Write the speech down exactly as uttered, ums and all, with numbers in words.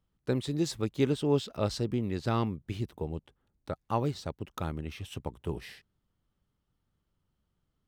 تٔمۍ سٕنٛدِس ؤکیٖلس اوس اعصٲبی نظام بِہِتھ گوٚمُت تہٕ اوے سپُد کامہِ نِش سُبکدوش۔